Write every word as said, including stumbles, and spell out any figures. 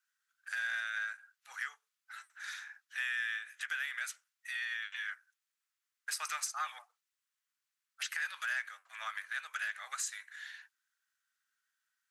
é, no Rio, e, de Belém mesmo, e as pessoas dançavam, acho que é Leno Brega o nome, Leno Brega, algo assim.